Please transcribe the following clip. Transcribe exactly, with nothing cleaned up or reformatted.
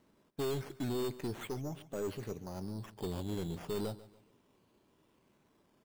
Pues lo de que somos países hermanos, Colombia y Venezuela,